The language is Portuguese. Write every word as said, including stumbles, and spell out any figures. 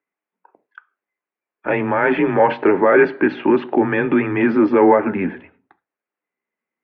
A imagem mostra várias pessoas comendo em mesas ao ar livre.